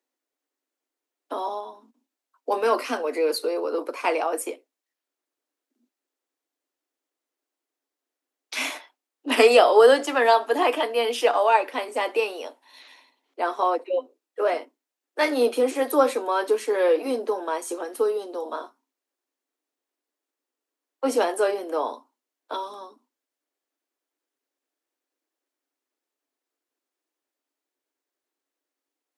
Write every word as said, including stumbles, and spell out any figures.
哦，我没有看过这个，所以我都不太了解。没有，我都基本上不太看电视，偶尔看一下电影，然后就对。那你平时做什么就是运动吗？喜欢做运动吗？不喜欢做运动。哦，